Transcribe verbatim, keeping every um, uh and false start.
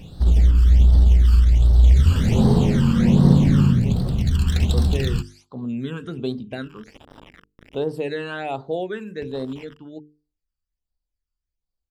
Entonces, como en mil novecientos veinte y tantos. Entonces él era joven, desde niño tuvo